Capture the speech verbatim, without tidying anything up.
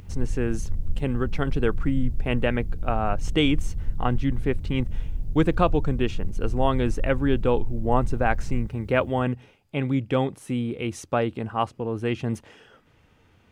businesses can return to their pre-pandemic uh, states on June fifteenth with a couple conditions, as long as every adult who wants a vaccine can get one and we don't see a spike in hospitalizations.